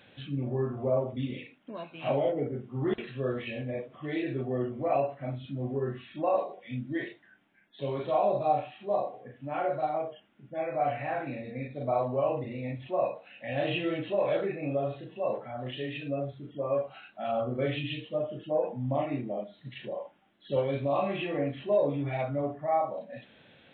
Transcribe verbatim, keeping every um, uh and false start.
the word well-being. well-being. However, the Greek version that created the word wealth comes from the word flow in Greek. So it's all about flow. It's not about it's not about having anything. It's about well-being and flow. And as you're in flow, everything loves to flow. Conversation loves to flow. Uh, relationships love to flow. Money loves to flow. So as long as you're in flow, you have no problem.